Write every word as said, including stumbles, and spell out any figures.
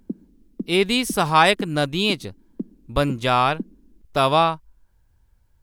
एह्‌दी सहायक नदियें च बंजार, तवा,